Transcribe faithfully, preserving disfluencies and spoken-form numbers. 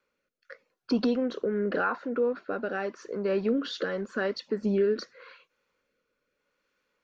Die Gegend um Grafendorf war bereits in der Jungsteinzeit besiedelt.